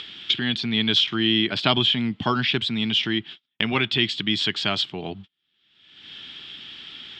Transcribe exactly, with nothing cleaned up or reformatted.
experience in the industry, establishing partnerships in the industry, and what it takes to be successful.